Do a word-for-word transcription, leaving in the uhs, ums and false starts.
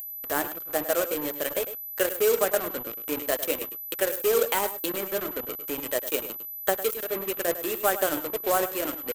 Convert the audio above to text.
దాని దాని తర్వాత ఏం చేస్తారంటే ఇక్కడ సేవ్ బటన్ ఉంటుంది, దీన్ని టచ్ చేయండి. ఇక్కడ సేవ్ యాజ్ ఇమేజ్ అని ఉంటుంది, దీన్ని టచ్ చేయండి. టచ్ చేసిన తర్వాత ఇక్కడ డిఫాల్ట్ అని ఉంటుంది, క్వాలిటీ అని ఉంటుంది.